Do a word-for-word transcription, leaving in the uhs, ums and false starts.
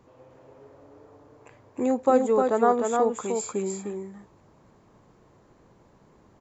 не упадет она высокая сильно